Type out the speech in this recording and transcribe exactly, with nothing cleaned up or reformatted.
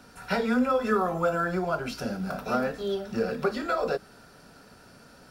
Hey, you know you're a winner. You understand that, right? Thank you. Yeah, but you know that.